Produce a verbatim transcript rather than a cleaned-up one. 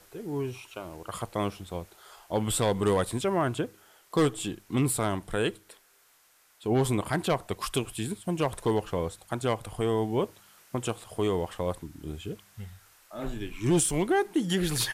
Тэг үз жаңа рахатан үшін салады. Ал мысалы біреу айтсынша маған ше, короче, міне саған проект. Осында қанша уақытта күшті қылып істейсің, сонша уақытта көп ақша аласың. Қанша уақытта қоюға болады, сонша уақытта қоюға ақша аласың ше. Ана жерде жүресің ғой кәдімгідей екі жыл.